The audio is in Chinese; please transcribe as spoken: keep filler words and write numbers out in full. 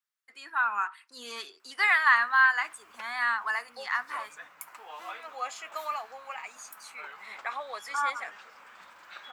地方了。你一个人来吗？来几天呀？我来给你安排一下。我是跟我老公我俩一起去，然后我最先想。